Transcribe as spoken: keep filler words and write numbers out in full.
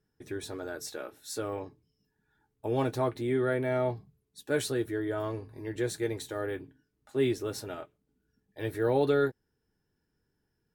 through some of that stuff. So I want to talk to you right now, especially if you're young and you're just getting started. Please listen up. And if you're older,